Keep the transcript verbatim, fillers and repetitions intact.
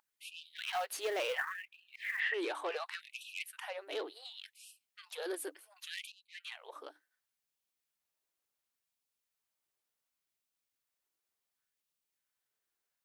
没有积累，然后逝世以后留给我的叶子，它就没有意义。你觉得怎么？你觉得这个观点如何？